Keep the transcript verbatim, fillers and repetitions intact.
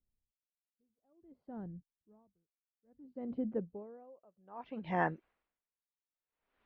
His eldest son, Robert, represented the borough of Nottingham.